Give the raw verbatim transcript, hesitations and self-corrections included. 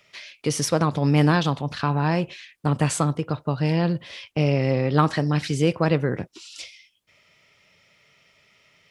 que ce soit dans ton ménage, dans ton travail, dans ta santé corporelle, euh, l'entraînement physique, whatever. Là.